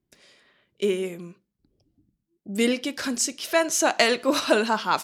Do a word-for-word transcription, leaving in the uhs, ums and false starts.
øh, hvilke konsekvenser alkohol har haft.